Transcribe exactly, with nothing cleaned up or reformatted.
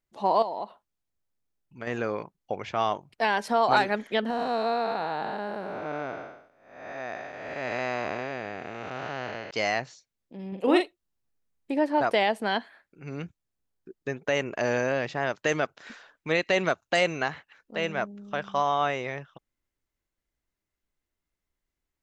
ผอไม่รู้ผมชอบอ่าชอบมันอ่ากันกันถ้าแจ๊สอืมอุ๊ยพี่ก็ชอบแบบแจ๊สนะอืมเต้นเต้นเออใช่แบบเต้นแบบไม่ได้เต้นแบบเต้นนะอืเต้นแบบค่อมยๆ